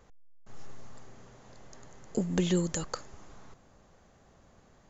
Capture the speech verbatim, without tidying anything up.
ублюдок